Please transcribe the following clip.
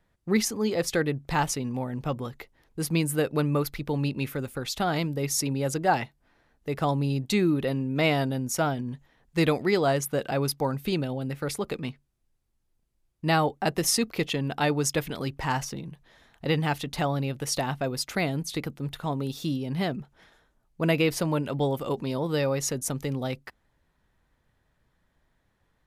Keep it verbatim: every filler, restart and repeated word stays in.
Recently, I've started passing more in public. This means that when most people meet me for the first time, they see me as a guy. They call me dude and man and son. They don't realize that I was born female when they first look at me. Now, at the soup kitchen, I was definitely passing. I didn't have to tell any of the staff I was trans to get them to call me he and him. When I gave someone a bowl of oatmeal, they always said something like,